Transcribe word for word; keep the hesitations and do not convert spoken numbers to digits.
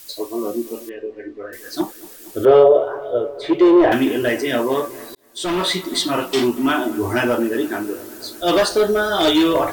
छलफलहरू प्रक्रियाहरू अगाडि बढाएका छौँ र छिटै नै हामी यसलाई चाहिँ अब समर्सित स्मारकको रूपमा घोषणा गर्ने गरी काम गरिरहेका छौँ। वास्तवमा यो